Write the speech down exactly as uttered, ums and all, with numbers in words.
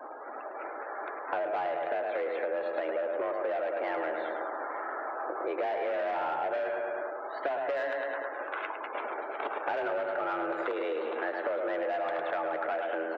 how to buy accessories for this thing, but it's mostly other cameras. You got your uh, other stuff here. I don't know what's going on in the C D. I suppose maybe that'll answer all my questions.